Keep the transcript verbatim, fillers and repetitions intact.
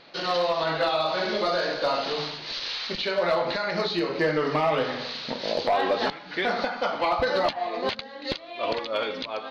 Non la mangiava, perché qual è il taglio? C'è ora un cane così, ok, è normale. No, palla. Questa è una palla.